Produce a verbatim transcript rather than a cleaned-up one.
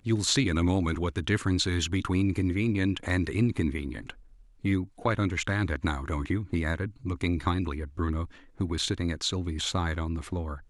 You'll see in a moment what the difference is between convenient and inconvenient. You quite understand it now, don't you?" he added, looking kindly at Bruno, who was sitting at Sylvie's side on the floor.